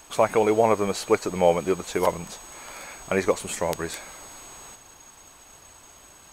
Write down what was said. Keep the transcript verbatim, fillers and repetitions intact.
Looks like only one of them is split at the moment, the other two haven't. And he's got some strawberries.